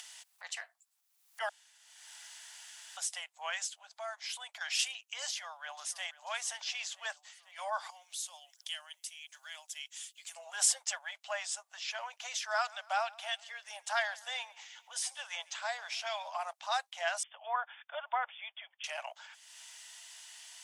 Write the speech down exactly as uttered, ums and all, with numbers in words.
Richard? Your real estate voice with Barb Schlinker. She is your real estate voice, and she's with Your Home Sold Guaranteed Realty. You can listen to replays of the show in case you're out and about, can't hear the entire thing. Listen to the entire show on a podcast or go to Barb's YouTube channel.